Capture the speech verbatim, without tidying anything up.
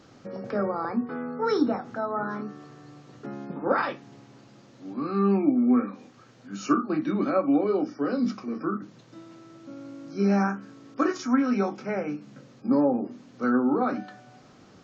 Go on. We don't go on. Right. Well, well. You certainly do have loyal friends, Clifford. Yeah, but it's really okay. No, they're right.